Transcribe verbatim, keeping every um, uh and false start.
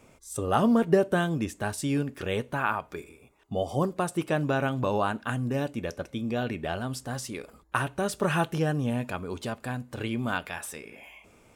Selamat datang di stasiun kereta api. Mohon pastikan barang bawaan Anda tidak tertinggal di dalam stasiun. Atas perhatiannya kami ucapkan terima kasih.